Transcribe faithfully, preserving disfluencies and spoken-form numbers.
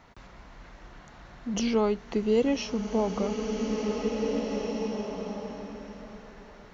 джой ты веришь в бога